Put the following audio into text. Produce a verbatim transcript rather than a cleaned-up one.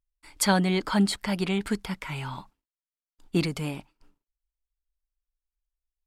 전을 건축하기를 부탁하여 이르되